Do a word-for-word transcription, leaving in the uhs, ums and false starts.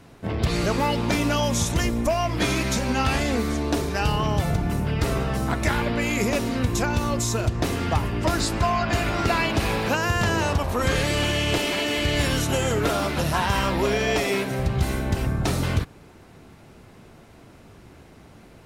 There won't be no sleep for me tonight, no. I gotta be hitting Tulsa by first morning light. I'm a prisoner of the highway.